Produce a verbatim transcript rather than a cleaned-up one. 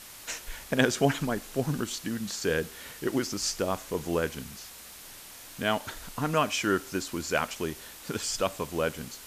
And as one of my former students said, it was the stuff of legends. Now, I'm not sure if this was actually the stuff of legends,